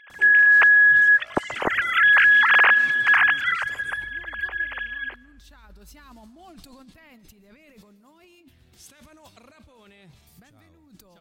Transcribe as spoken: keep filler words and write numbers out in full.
Siamo molto contenti di avere con noi Stefano Rapone. Benvenuto. Ciao.